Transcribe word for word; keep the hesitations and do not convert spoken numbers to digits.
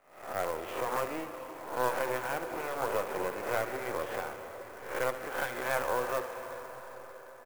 شمالی اگر هر تیم مداخلاتی کرده میباشند. شناختی سنگین هر آزاد